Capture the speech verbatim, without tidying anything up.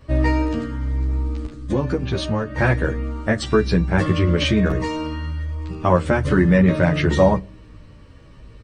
Welcome to Smart Packer, experts in packaging machinery. Our factory manufactures all